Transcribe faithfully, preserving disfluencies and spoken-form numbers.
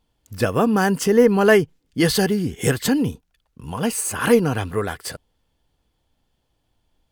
जब मान्छेले मलाई यसरी हेर्छन् नि मलाई साह्रै नराम्रो लाग्छ।